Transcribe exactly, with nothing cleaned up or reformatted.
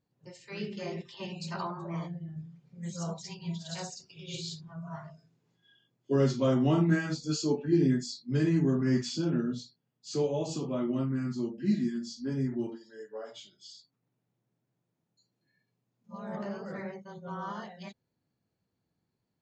The free gift came to all men, resulting in justification of life. For as by one man's disobedience many were made sinners, so also by one man's obedience many will be made righteous. Moreover, the law